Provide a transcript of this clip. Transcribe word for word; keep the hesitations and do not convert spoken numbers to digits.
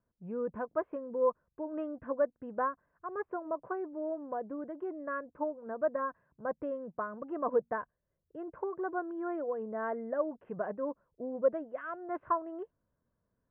U ꯊꯛꯄꯁꯤꯡꯕꯨ ꯄꯨꯛꯅꯤꯡ ꯊꯧꯒꯠꯄꯤꯕ ꯑꯃꯁꯨꯡ ꯃꯈꯣꯏꯕꯨ ꯃꯗꯨꯗꯒꯤ ꯅꯥꯟꯊꯣꯛꯅꯕꯗ ꯃꯇꯦꯡ ꯄꯥꯡꯕꯒꯤ ꯃꯍꯨꯠꯇ ꯏꯟꯊꯣꯛꯂꯕ ꯃꯤꯑꯣꯏ ꯑꯣꯏꯅ ꯂꯧꯈꯤꯕ ꯑꯗꯨ ꯎꯕꯗ ꯌꯥꯝꯅ ꯁꯥꯎꯅꯤꯡꯢ꯫